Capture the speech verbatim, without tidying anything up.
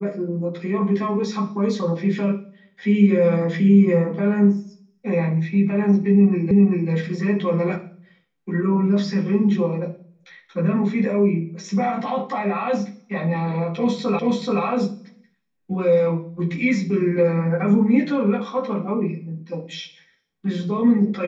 التيار بتاعه بيسحب كويس، ولا في فرق في آه، في بالانس، يعني في بالانس بين ال- بين الفيزات ولا لا، كلهم نفس الرينج ولا لا. فده مفيد قوي. بس بقى هتقطع العزل، يعني هتقص العزل و- وتقيس بالافوميتر، لا خطر قوي، يعني انت مش مش ضامن